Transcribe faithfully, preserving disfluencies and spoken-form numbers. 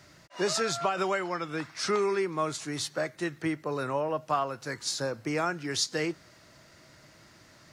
This is, by the way, one of the truly most respected people in all of politics, uh, beyond your state.